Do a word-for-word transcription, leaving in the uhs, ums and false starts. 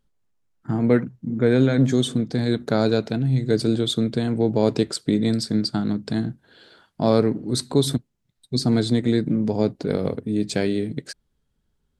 हाँ बट गजल जो सुनते हैं, जब कहा जाता है ना, ये गजल जो सुनते हैं वो बहुत एक्सपीरियंस इंसान होते हैं, और उसको सुन, उसको समझने के लिए बहुत अ, ये चाहिए।